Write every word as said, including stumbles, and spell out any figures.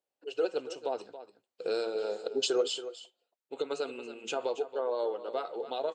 مش دلوقتي لما نشوف بعض يعني. آه وش الوش ممكن مثلا نشوفها بكره ولا بقى ما اعرفش